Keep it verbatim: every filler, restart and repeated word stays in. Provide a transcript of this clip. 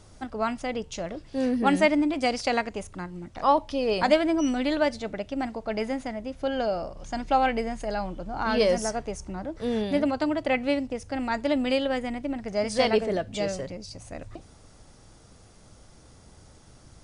మనకు one side ఇచ్చాడు one side ఏంటంటే జరీ స్టైల్ లాగా తీసుకున్నాను అనమాట ఓకే అదే విధంగా మిడిల్ వచ్చేటప్పటికి మనకు ఒక డిజైన్స్ అనేది ఫుల్ సన్ఫ్లవర్ డిజైన్స్ ఎలా ఉంటుందో ఆ డిజైన్ లాగా తీసుకున్నారు ఇది మొత్తం కూడా థ్రెడ్ వీవింగ్ తీసుకొని మధ్యలో మిడిల్ వైజ్ అనేది మనకి జరీ స్టైల్ లాగా చేశారు